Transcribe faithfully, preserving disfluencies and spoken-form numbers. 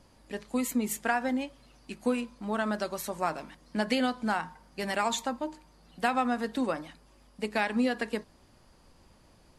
пред кои сме исправени и кои мораме да го совладаме. На денот на Генералштабот даваме ветување дека армијата ќе